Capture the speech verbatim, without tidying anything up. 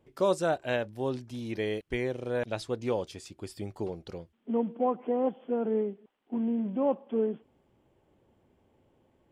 Cosa eh, vuol dire per la sua diocesi questo incontro? Non può che essere un indotto